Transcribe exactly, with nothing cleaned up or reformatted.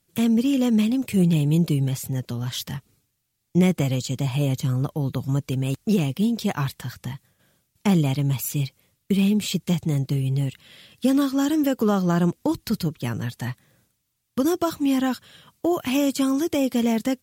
əmri ilə mənim köynəyimin düyməsinə dolaşdı. Nə dərəcədə həyəcanlı olduğumu demək yəqin ki, artıqdır. Əllərim əsir, ürəyim şiddətlə döyünür, yanaqlarım və qulaqlarım od tutub yanırdı. Buna baxmayaraq, o həyəcanlı dəqiqələrdə